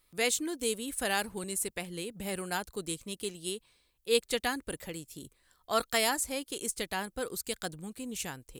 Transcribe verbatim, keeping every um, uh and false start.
ویشنو دیوی فرار ہونے سے پہلے بھیروناتھ کو دیکھنے کے لیے ایک چٹان پر کھڑی تھی اور قیاس ہے کہ اس چٹان پر اس کے قدموں کے نشان تھے۔